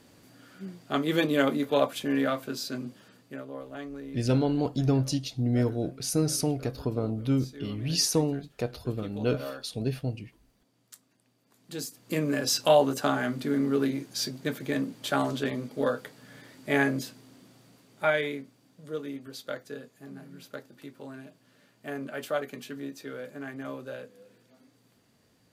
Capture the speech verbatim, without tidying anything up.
Um, even, you know, Equal Opportunity Office and, you know, Laura Langley. Les amendements identiques numéros cinq cent quatre-vingt-deux et huit cent quatre-vingt-neuf sont défendus. Just in this all the time, doing really significant, challenging work, and I really respect it, and I respect the people in it, and I try to contribute to it, and I know that